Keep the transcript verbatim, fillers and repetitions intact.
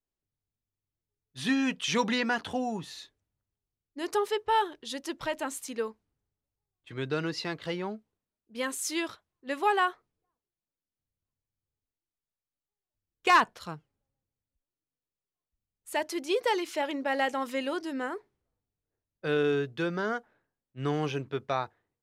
Zut, j'ai oublié ma trousse. Ne t'en fais pas, je te prête un stylo. Tu me donnes aussi un crayon? Bien sûr, le voilà. quatre. Ça te dit d'aller faire une balade en vélo demain? Euh, demain? Non, je ne peux pas.